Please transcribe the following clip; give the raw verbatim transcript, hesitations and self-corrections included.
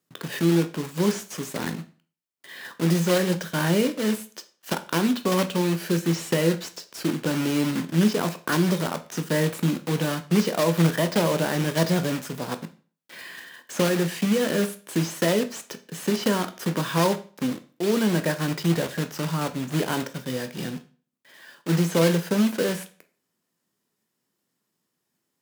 Gefühle bewusst zu sein. Und die Säule drei ist, Verantwortung für sich selbst zu übernehmen, nicht auf andere abzuwälzen oder nicht auf einen Retter oder eine Retterin zu warten. Säule vier ist, sich selbst sicher zu behaupten, ohne eine Garantie dafür zu haben, wie andere reagieren. Und die Säule fünf ist,